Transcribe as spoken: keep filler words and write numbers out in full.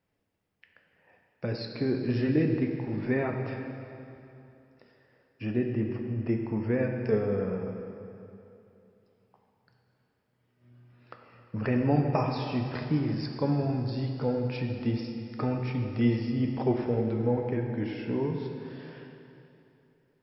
Parce que je l'ai découverte, je l'ai dé- découverte euh, vraiment par surprise. Comme on dit, quand tu, dé- quand tu désires profondément quelque chose,